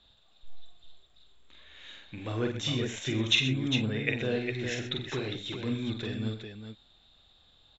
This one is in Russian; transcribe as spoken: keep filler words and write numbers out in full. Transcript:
Молодец, ты очень умный, это Алиса тупая, ебанутая, но